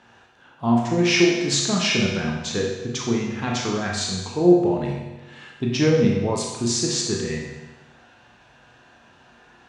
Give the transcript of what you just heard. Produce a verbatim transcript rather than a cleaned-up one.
After a short discussion about it between Hatteras and Clawbonny, the journey was persisted in.